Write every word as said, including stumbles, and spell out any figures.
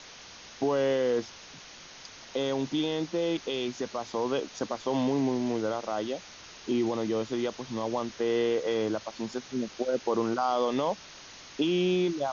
Pues eh, un cliente eh, se pasó de, se pasó muy, muy, muy de la raya. Y bueno, yo ese día pues no aguanté, eh, la paciencia se me fue por un lado, ¿no? Y